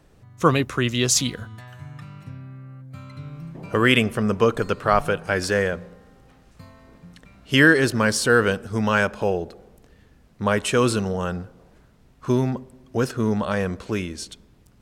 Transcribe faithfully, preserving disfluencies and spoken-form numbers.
from a previous year. A reading from the book of the prophet Isaiah. Here is my servant whom I uphold, my chosen one, whom with whom I am pleased.